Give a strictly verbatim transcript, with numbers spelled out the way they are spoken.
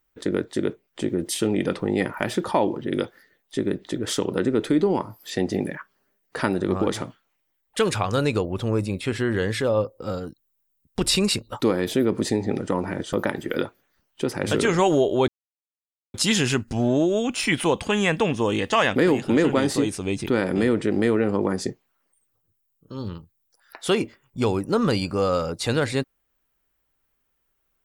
这个这个这个生理的吞咽还是靠我这个这个这个手的这个推动啊先进的呀，看的这个过程。啊、正常的那个无痛胃镜，确实人是要呃不清醒的，对，是一个不清醒的状态所感觉的，这才是。就是说我我即使是不去做吞咽动作，也照样可以没有没有关系做一次胃镜，对，没有这没有任何关系。嗯，所以有那么一个前段时间。